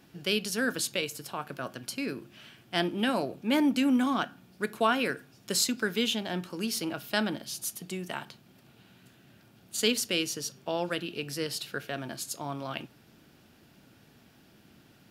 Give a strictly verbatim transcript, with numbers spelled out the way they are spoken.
they deserve a space to talk about them too. And no, men do not require the supervision and policing of feminists to do that. Safe spaces already exist for feminists online.